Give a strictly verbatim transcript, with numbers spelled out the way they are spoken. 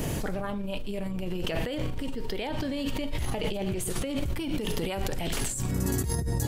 programinė įranga veikia taip, kaip ji turėtų veikti, ar elgiasi taip, kaip ir turėtų elgtis.